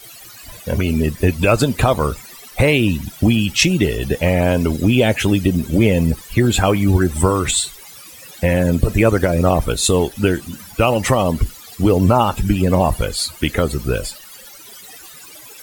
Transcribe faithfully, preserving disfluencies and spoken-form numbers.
I mean, it, it doesn't cover, hey, we cheated and we actually didn't win. Here's how you reverse and put the other guy in office. So there, Donald Trump will not be in office because of this.